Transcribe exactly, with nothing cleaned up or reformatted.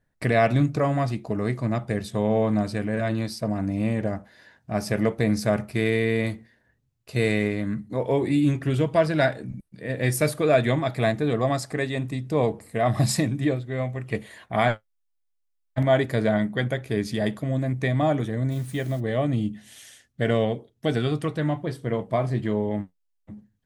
crearle un trauma psicológico a una persona, hacerle daño de esta manera, hacerlo pensar que, que, o, o incluso, parce, la- e- estas cosas ayudan a que la gente se vuelva más creyente y todo, que crea más en Dios, weón, porque, ay, marica, se dan cuenta que si hay como un ente malo, si hay un infierno, weón, y, pero, pues eso es otro tema, pues, pero, parce, yo.